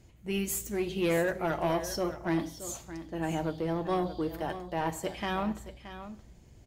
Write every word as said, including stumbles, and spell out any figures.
These three here are also prints that I have available. We've got Basset Hound,